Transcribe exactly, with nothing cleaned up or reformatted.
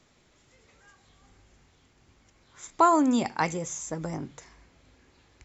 вполне одесса бэнд